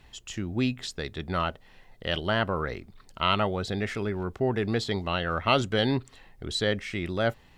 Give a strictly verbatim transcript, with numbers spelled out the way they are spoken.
two weeks. They did not elaborate. Anna was initially reported missing by her husband, who said she left